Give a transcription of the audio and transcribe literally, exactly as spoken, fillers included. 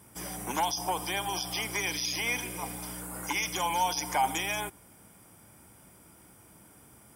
Nós podemos divergir ideologicamente.